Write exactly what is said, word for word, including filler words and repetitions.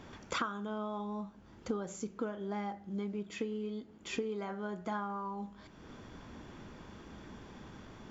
tunnel to a secret lab, maybe three three level down.